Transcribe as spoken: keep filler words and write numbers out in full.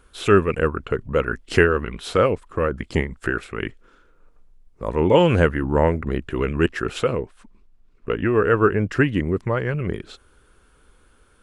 servant ever took better care of himself," cried the king fiercely. "Not alone have you wronged me to enrich yourself, but you are ever intriguing with my enemies."